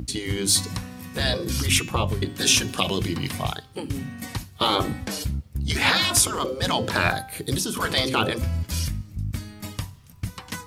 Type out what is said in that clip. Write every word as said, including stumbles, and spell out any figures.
used, then we should probably, this should probably be fine. Mm-hmm. Um, you have sort of a middle pack, and this is where things got in.